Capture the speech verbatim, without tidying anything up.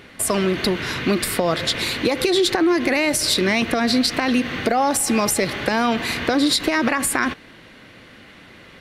muito, muito forte. E aqui a gente está no Agreste, né? Então a gente está ali próximo ao sertão, então a gente quer abraçar